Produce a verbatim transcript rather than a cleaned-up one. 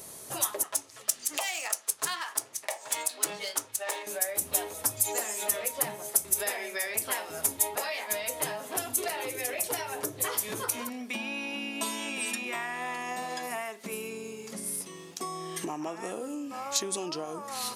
Come on. There you go. Uh-huh. Which is very, very clever. Very, very clever. Very, very clever. Very, very clever. Very, very clever. You can be at peace. My mother, she was on drugs.